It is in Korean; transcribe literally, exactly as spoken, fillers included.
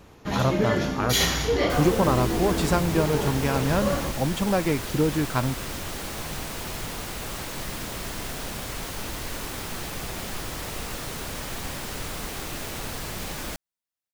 알았다. 알았다. 무조건 알았고 지상전을 전개하면 엄청나게 길어질 가능.